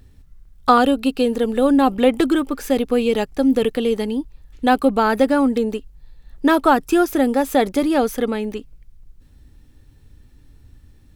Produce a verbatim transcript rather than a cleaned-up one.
ఆరోగ్య కేంద్రంలో నా బ్లడ్ గ్రూపుకు సరిపోయే రక్తం దొరకలేదని నాకు బాధగా ఉండింది. నాకు అత్యవసరంగా సర్జరీ అవసరమైంది.